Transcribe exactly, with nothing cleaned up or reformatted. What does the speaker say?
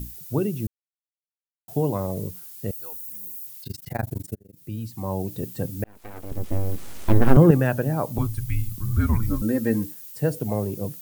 What did you pull on to help you just tap into that beast mode to, to map out everything? And not only map it out, but to be literally a living testimony of